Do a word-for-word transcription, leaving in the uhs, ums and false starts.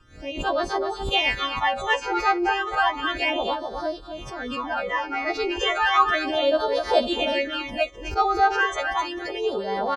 เฮ้ยแต่ว่าฉันว่าแกเอาไปเพราะว่าฉันจำได้ว่าตอนนี้แกบอกว่าบอกว่าเฮ้ยขอยืมหน่อยได้ไหมแล้วทีนี้แกก็เอาไปเลยแล้วก็ไม่เห็นอีกเลยในตู้เสื้อผ้าฉันตอนนี้มันไม่อยู่แล้วอะ